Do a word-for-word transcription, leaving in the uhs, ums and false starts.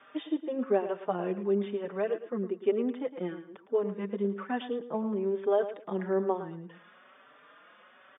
She had been gratified when she had read it from beginning to end. One vivid impression only was left on her mind.